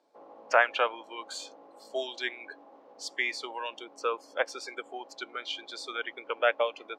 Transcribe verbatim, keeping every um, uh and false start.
time travel works, folding space over onto itself, accessing the fourth dimension just so that you can come back out of the